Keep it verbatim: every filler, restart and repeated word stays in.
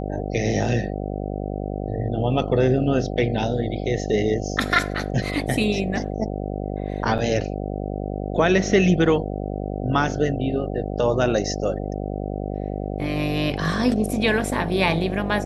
Ok, a ver. Eh, nomás me acordé de uno despeinado y dije, ese es. Sí, ¿no? A ver, ¿cuál es el libro más vendido de toda la historia? Eh, ay, viste, yo lo sabía, el libro más